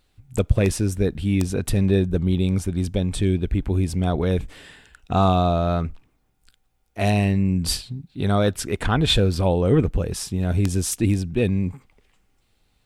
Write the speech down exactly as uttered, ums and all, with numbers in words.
the places that he's attended, the meetings that he's been to, the people he's met with. Uh, and, you know, it's it kind of shows all over the place. You know, he's a, he's been